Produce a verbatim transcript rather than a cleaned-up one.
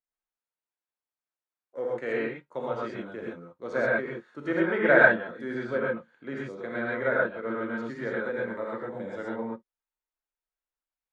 Ok, ¿cómo así? No entiendo. O sea, que tú tienes migraña y tú dices, bueno, listo, que me da migraña, pero al menos quisiera tener una recompensa como